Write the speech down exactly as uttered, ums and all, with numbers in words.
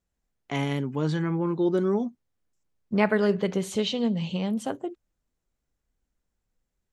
And what is our number one golden rule? Never leave the decision in the hands of the